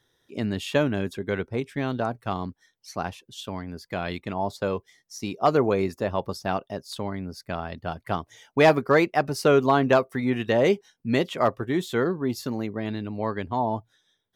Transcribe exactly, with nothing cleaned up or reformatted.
in the show notes or go to patreon.com slash soaring the sky. You can also see other ways to help us out at soaring the sky dot com. We have a great episode lined up for you today. Mitch, our producer, recently ran into Morgan Hall.